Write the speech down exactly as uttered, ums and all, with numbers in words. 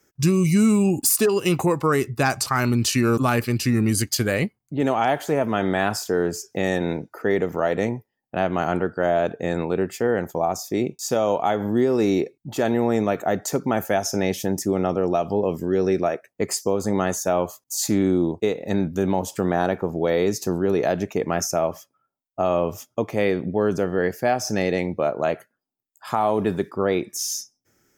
Do you still incorporate that time into your life, into your music today? You know, I actually have my master's in creative writing and I have my undergrad in literature and philosophy. So I really genuinely, like, I took my fascination to another level of really like exposing myself to it in the most dramatic of ways to really educate myself of, okay, words are very fascinating, but like, how did the greats